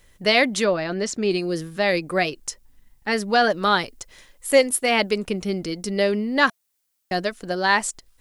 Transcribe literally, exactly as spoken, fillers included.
Their joy on this meeting was very great, as well it might, since they had been contented to know nothing of each other for the last